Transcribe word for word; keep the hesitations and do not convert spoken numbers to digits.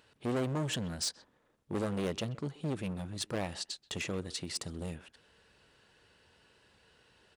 He lay motionless, with only a gentle heaving of his breast to show that he still lived.